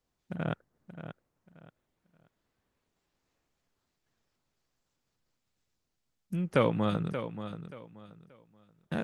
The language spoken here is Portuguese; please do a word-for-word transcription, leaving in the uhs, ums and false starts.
Ah, ah, ah. Então, mano. Então, mano. Então, mano. É,